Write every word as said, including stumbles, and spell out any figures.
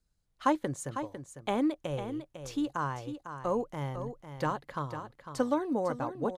hyphen symbol, N A T I O N dot com to learn more about what